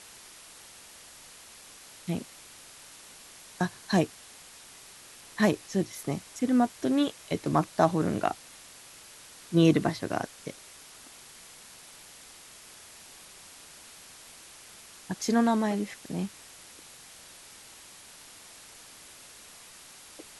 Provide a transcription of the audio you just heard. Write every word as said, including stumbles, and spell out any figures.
はい。あ、はい。はい、そうですね。ツェルマットに、えっと、マッターホルンが見える場所があって。町の名前ですかね。